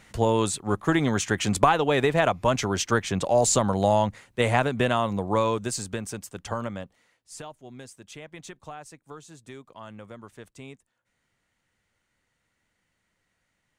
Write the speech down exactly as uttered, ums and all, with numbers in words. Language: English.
impose recruiting restrictions. By the way, they've had a bunch of restrictions all summer long. They haven't been out on the road. This has been since the tournament. Self will miss the Championship Classic versus Duke on November fifteenth.